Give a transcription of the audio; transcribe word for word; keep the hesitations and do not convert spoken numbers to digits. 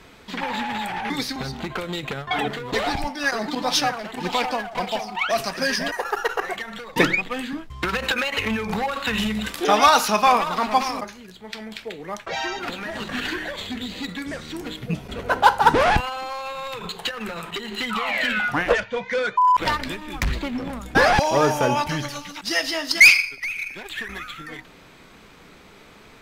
C'est bon, j'ai vu, j'ai vu. C'est bon, c'est un petit comique, hein. Écoute-moi bien, un tour d'achat. J'ai pas le temps, on pense. Ah, t'as pas joué? T'as pas joué? Je vais te mettre une grosse gifle. Ça va, ça va, vraiment pas fou. Vas-y, laisse-moi faire mon sport, là. Ce lycée de merde, c'est où le sport? Oh, calme là, ici, ici. Merde ton coq. C'est moi. Oh, sale pute. Viens, viens, viens. Viens, je fais le mec, je fais le mec.